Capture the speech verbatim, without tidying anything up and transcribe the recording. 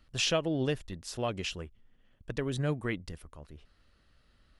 The shuttle lifted sluggishly, but there was no great difficulty.